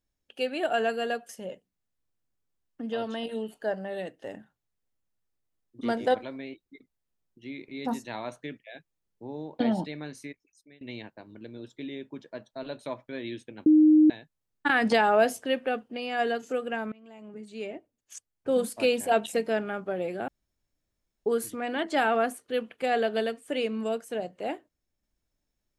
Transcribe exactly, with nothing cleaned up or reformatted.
के भी अलग अलग से जो हमें अच्छा। यूज करने रहते हैं। जी जी, मतलब मतलब मैं ये- जी, ये जो जावास्क्रिप्ट है वो हम्म, H T M L C S S में नहीं आता, मतलब मैं उसके लिए कुछ अच- अलग सॉफ्टवेयर यूज करना पड़ता है। हाँ जावास्क्रिप्ट अपनी अलग प्रोग्रामिंग लैंग्वेज ही है, तो उसके अच्छा हिसाब से करना पड़ेगा। जी। उसमें ना जावास्क्रिप्ट के अलग अलग फ्रेमवर्क्स रहते हैं।